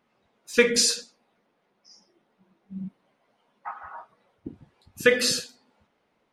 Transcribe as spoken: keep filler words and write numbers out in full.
Fix. Fix.